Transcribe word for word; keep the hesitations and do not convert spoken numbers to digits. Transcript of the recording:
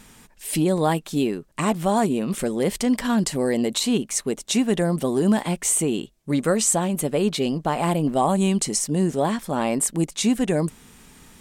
Feel like you. Add volume for lift and contour in the cheeks with Juvederm Voluma X C. Reverse signs of aging by adding volume to smooth laugh lines with Juvederm.